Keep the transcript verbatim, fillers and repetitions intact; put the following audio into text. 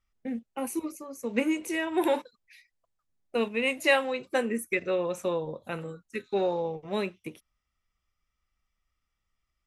うん。あ、そうそうそう。ベネチアも、そう、ベネチアも行ったんですけど、そう、あの、チェコも行ってき